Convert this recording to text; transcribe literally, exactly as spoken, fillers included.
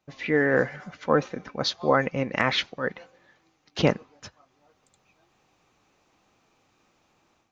Fuhrer Forsyth was born in Ashford, Kent.